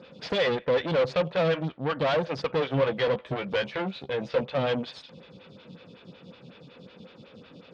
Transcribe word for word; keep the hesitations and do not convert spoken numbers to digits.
say it, but you know, sometimes we're guys, and sometimes we want to get up to adventures, and sometimes